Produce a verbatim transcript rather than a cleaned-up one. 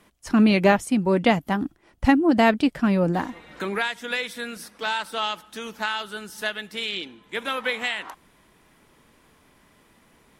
Changmir Gapsi Boja Tang, Tamu Dabdi Kanyola. Congratulations, class of two thousand seventeen. Give them a big hand.